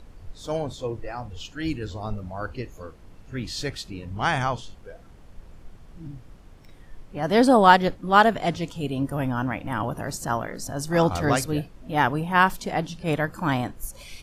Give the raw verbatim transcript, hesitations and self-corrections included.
so-and-so down the street is on the market for three sixty and my house is better. Yeah, there's a lot of, lot of educating going on right now with our sellers. As realtors, uh, like we that. yeah, we have to educate our clients.